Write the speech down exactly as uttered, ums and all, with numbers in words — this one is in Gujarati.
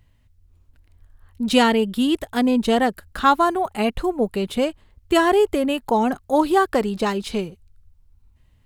જ્યારે ગીધ અને જરખ ખાવાનું એઠું મૂકે છે ત્યારે તેને કોણ ઓહિયા કરી જાય છે?